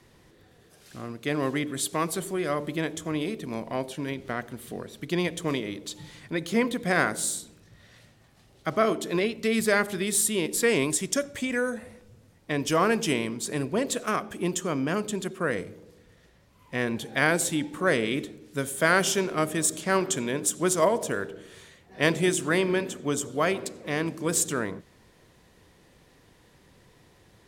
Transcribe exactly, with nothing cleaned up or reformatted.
Um, again, we'll read responsively. I'll begin at twenty-eight, and we'll alternate back and forth. Beginning at twenty-eight. And it came to pass, about and eight days after these sayings, he took Peter and John and James and went up into a mountain to pray. And as he prayed, the fashion of his countenance was altered, and his raiment was white and glistering.